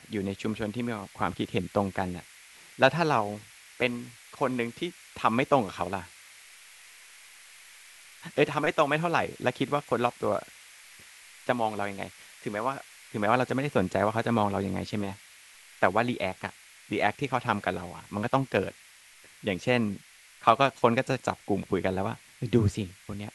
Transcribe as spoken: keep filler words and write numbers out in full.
อยู่ในชุมชนที่มีความคิดเห็นตรงกันน่ะแล้วถ้าเราเป็นคนหนึ่งที่ทำไม่ตรงกับเขาล่ะเอ้ยทำไม่ตรงไม่เท่าไหร่แล้วคิดว่าคนรอบตัวจะมองเรายังไงถึงแม้ว่าถึงแม้ว่าเราจะไม่ได้สนใจว่าเขาจะมองเรายังไงใช่ไหมแต่ว่ารีแอคอะรีแอคที่เขาทำกับเราอะมันก็ต้องเกิดอย่างเช่นเขาก็คนก็จะจับกลุ่มคุยกันแล้วว่าดูสิคนเนี้ย